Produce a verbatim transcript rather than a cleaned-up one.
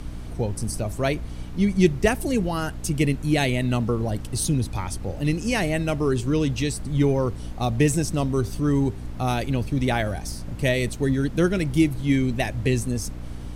quotes and stuff, right? You you definitely want to get an E I N number like as soon as possible. And an E I N number is really just your uh, business number through uh, you know through the I R S. Okay, it's where you're they're going to give you that business